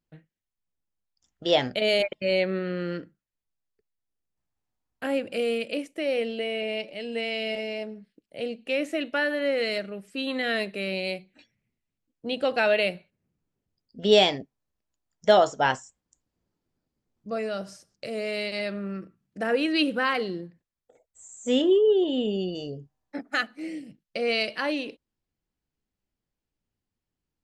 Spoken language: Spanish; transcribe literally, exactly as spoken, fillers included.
Bien. Eh, em, ay, eh, este, el de, el de, el que es el padre de Rufina, que, Nico Cabré. Bien. Dos vas. Voy dos. Em, David Bisbal. Sí. Eh, ay,